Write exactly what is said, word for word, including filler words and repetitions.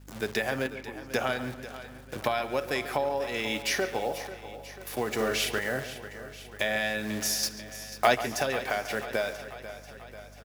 the damage done by what they call a triple for George Springer. And I can tell you, Patrick, that